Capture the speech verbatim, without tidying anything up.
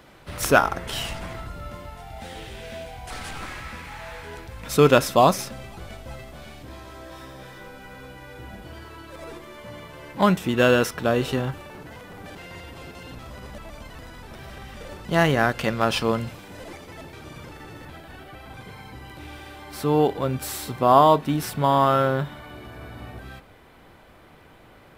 Zack. So, das war's. Und wieder das gleiche. Ja, ja, kennen wir schon. So, und zwar diesmal...